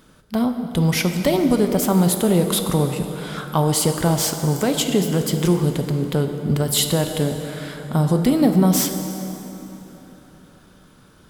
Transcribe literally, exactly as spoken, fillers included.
Да? Тому що вдень буде та сама історія, як з кров'ю. А ось якраз ввечері з двадцять другої до двадцять четвертої години в нас